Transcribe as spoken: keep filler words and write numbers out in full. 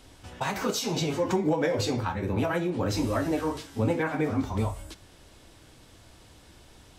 我还特庆幸说中国没有信用卡这个东西，要不然以我的性格，而且那时候我那边还没有什么朋友。